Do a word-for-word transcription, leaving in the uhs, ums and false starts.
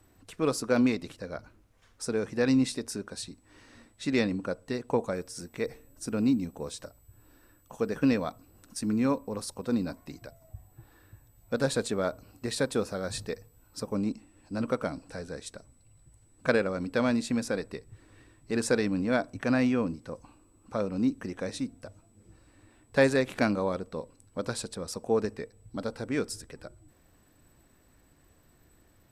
キプロスが見えてきたが、それを左にして通過し、シリアに向かって航海を続け、ツロに入港した。ここで船は積み荷を下ろすことになっていた。私たちは弟子たちを探して、そこになのかかん滞在した。彼らは御霊に示されて、エルサレムには行かないようにと、パウロに繰り返し言った。滞在期間が終わると、私たちはそこを出て、また旅を続けた。